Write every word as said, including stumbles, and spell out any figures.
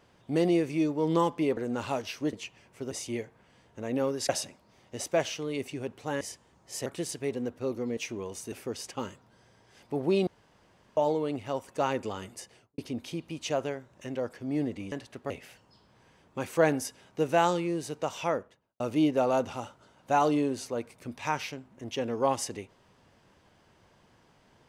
Many of you will not be able to in the Hajj rich for this year, and I know this is pressing, especially if you had plans to participate in the pilgrimage rituals the first time. But we know, following health guidelines, we can keep each other and our communities and to safe. My friends, the values at the heart of Eid al-Adha, values like compassion and generosity,